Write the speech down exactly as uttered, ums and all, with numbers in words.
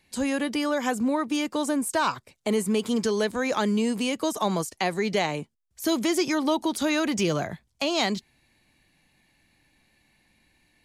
Toyota dealer has more vehicles in stock and is making delivery on new vehicles almost every day. So visit your local Toyota dealer and